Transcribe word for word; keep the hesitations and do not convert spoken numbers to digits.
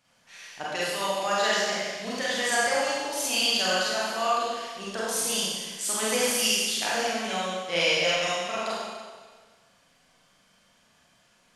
A pessoa pode, muitas vezes até o inconsciente, ela tira foto. Então, sim, são exercícios. Cada reunião é, é um protocolo.